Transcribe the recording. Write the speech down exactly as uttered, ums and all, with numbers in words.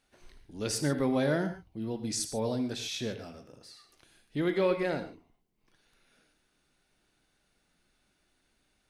Listener beware, we will be spoiling the shit out of this. Here we go again.